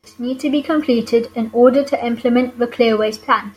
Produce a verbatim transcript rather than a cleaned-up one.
need to be completed in order to implement the Clearways Plan.